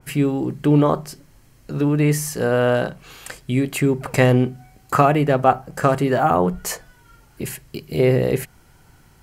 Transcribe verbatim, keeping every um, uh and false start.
If you do not do this, uh, YouTube can cut it about cut it out if if